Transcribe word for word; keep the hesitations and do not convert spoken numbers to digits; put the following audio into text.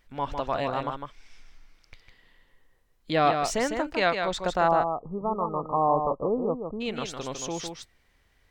mahtava elämä. Ja, ja sen, sen takia, koska tämä hyvän onnon aalto ei ole kiinnostunut susta,